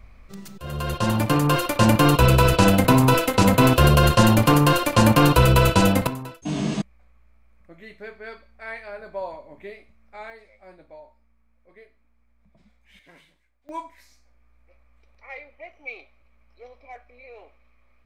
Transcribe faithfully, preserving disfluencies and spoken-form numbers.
Okay, pep, pep, eye on the ball, okay? Eye on the ball, okay? Whoops! Ah, you hit me! You'll talk to you.